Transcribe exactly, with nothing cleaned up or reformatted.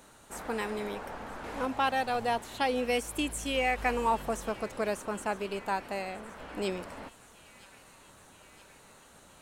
Spuneam nimic. Îmi pare rău de așa investiție că nu au fost făcut cu responsabilitate nimic.